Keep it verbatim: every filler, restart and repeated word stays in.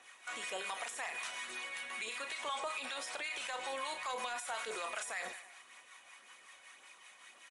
tiga puluh lima persen. Diikuti kelompok industri tiga puluh koma dua belas persen.